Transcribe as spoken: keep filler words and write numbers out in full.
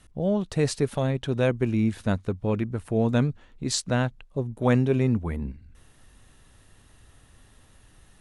all testify to their belief that the body before them is that of Gwendoline Wynne.